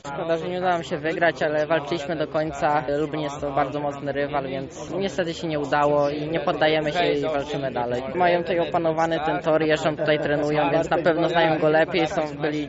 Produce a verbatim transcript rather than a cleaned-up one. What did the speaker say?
Szkoda, że nie udało nam się wygrać, ale walczyliśmy do końca. Lublin jest to bardzo mocny rywal, więc niestety się nie udało i nie poddajemy się i walczymy dalej. Mają tutaj opanowany ten tor, jeżdżą tutaj, trenują, więc na pewno znają go lepiej, są byli